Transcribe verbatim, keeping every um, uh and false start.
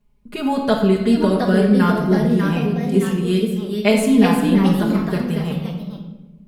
کہ وہ تخلیقی طور پر نعت گو بھی ہیں، اس لیے ایسی نعتیں منتخب کرتے ہیں۔